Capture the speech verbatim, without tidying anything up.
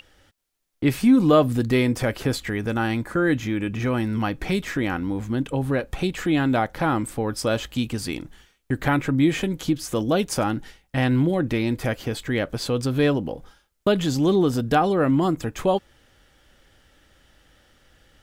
If you love the Day in Tech History, then I encourage you to join my Patreon movement over at patreon.com forward slash Geekazine. Your contribution keeps the lights on and more Day in Tech History episodes available. Pledge as little as a dollar a month or twelve